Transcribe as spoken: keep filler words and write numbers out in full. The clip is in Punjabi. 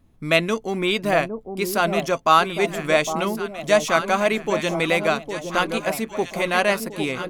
ਮੈਨੂੰ ਉਮੀਦ ਹੈ ਕਿ ਸਾਨੂੰ ਜਪਾਨ ਵਿੱਚ ਵੈਸ਼ਨੂ ਜਾਂ ਸ਼ਾਕਾਹਾਰੀ ਭੋਜਨ ਮਿਲੇਗਾ ਤਾਂ ਕਿ ਅਸੀਂ ਭੁੱਖੇ ਨਾ ਰਹਿ ਸਕੀਏ।